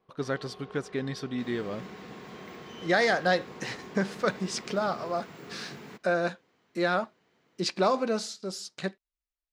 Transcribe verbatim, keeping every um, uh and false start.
gesagt, dass Rückwärtsgehen nicht so die Idee war. Ja, ja, nein, völlig klar, aber äh, ja, ich glaube, dass das Cat